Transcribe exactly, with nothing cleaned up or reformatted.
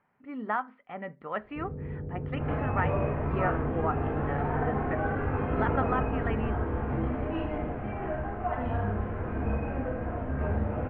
loves and adores you by clicking to the right here or in the description. Lots of love to you, ladies.